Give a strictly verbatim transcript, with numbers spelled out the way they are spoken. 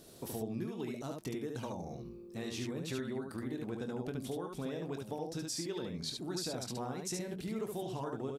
full newly updated home. As you enter, you're greeted with an open floor plan with vaulted ceilings, recessed lights, and beautiful hardwood